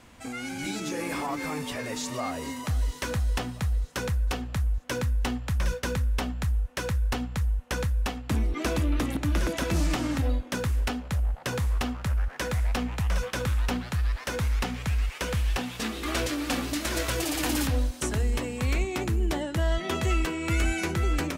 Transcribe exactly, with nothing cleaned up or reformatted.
D J Hakan Keleş Live.